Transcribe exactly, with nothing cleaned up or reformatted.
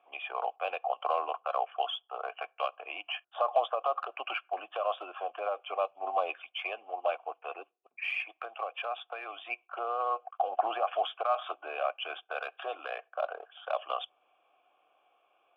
Comisiei Europene, controalelor care au fost efectuate aici. S-a constatat că totuși poliția noastră de frontieră a acționat mult mai eficient, mult mai hotărât și pentru aceasta eu zic că concluzia a fost trasă de aceste rețele care se află în